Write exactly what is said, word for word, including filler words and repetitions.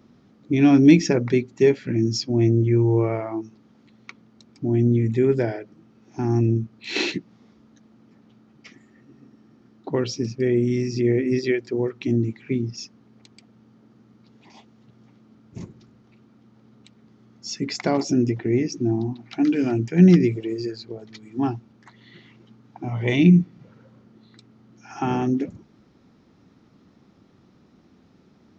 You know, it makes a big difference when you uh, when you do that. Um, of course, it's very easier easier to work in degrees. six thousand degrees, no, one hundred twenty degrees is what we want. Okay, and